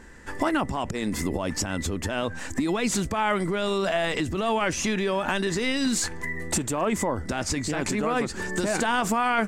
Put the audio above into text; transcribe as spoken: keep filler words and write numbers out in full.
Why not pop into the White Sands Hotel? The Oasis Bar and Grill uh, is below our studio, and it is to die for. That's exactly yeah, right. For. The yeah. staff are